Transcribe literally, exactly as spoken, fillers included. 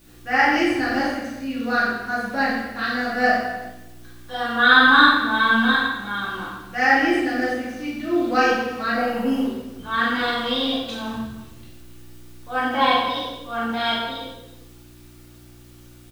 Value number sixty-one. Husband, kanavar. Mama, mama, mama. Value number sixty-two. Wife, manavi. Manavi, no. Kondati, kondati.